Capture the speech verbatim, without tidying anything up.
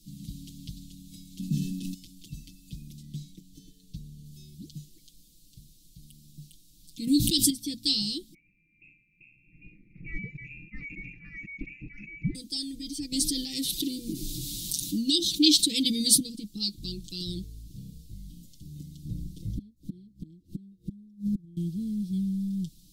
Rooftop ist ja da. Und dann würde ich sagen, ist der Livestream noch nicht zu Ende. Wir müssen noch die Parkbank bauen.